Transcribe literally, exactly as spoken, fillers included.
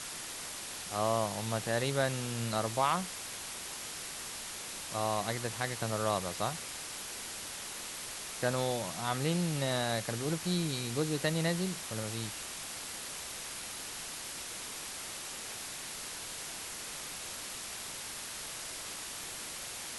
اه هما تقريبا أربعة. اه أجدد حاجة كان الرابع صح؟ كانوا عاملين آه، كانوا بيقولوا في جزء تاني نازل ولا مفيش؟